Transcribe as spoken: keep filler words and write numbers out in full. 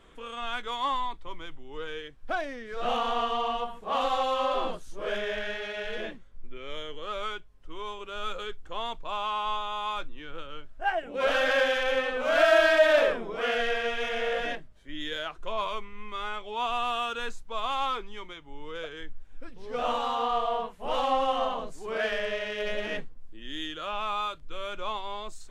Fringant homme boué, hey, François, de retour de campagne, hey, ouais, ouais, ouais, fier comme un roi d'Espagne, homme boué, Jean-François, il a dedans